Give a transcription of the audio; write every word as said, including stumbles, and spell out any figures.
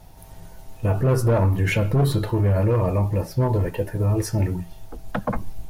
La place d'armes du château se trouvait alors à l'emplacement de la cathédrale Saint-Louis.